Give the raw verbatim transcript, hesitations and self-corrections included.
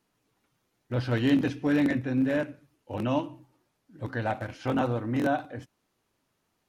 Los oyentes pueden entender, o no, lo que la persona dormida está diciendo.